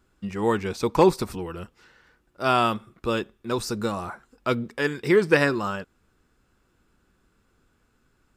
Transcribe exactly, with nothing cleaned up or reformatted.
Georgia, so close to Florida, um, but no cigar. Uh, and here's the headline.